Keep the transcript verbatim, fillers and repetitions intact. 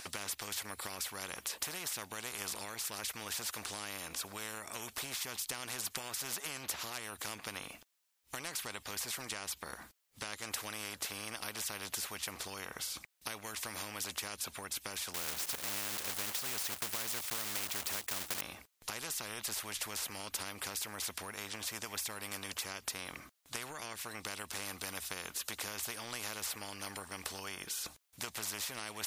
The best post from across Reddit. Today's subreddit is r slash malicious compliance, where O P shuts down his boss's entire company. Our next Reddit post is from Jasper. Back in twenty eighteen, I decided to switch employers. I worked from home as a chat support specialist and eventually a supervisor for a major tech company. I decided to switch to a small-time customer support agency that was starting a new chat team. They were offering better pay and benefits because they only had a small number of employees. The position I was